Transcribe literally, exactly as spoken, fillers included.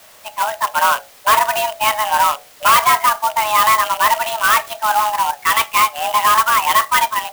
கவுழ்த்தப்படும், மறுபடியும் தேர்தல் வரும், பாஜக கூட்டணியால நம்ம மறுபடியும் ஆட்சிக்கு வருவோங்கிற ஒரு கணக்கை நீண்ட காலமா எடப்பாடி